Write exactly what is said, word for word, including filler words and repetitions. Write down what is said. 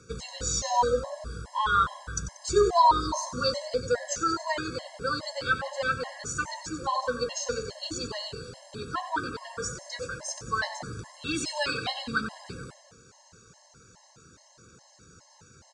So, uh, two walls with, if they're a true way that really did the applejack, and the second two walls I'm going to show you the easy way. And you might want to notice the difference, but easy way anyone can do.